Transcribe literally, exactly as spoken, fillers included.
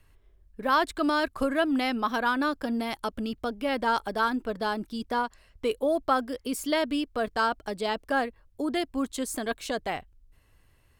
राजकमार खुर्रम ने महाराणा कन्नै अपनी पग्गै दा अदान प्रदान कीता ते ओह् पग्ग इसलै बी प्रताप अजैबघर, उदयपुर च संरक्षत ऐ।